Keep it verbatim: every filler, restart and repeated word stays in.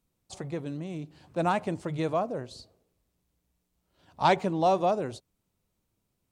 forgiven me, then I can forgive others. I can love others.